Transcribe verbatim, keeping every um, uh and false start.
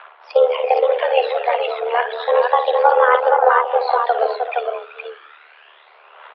Sì, i risultati sono stati informati sotto gruppi.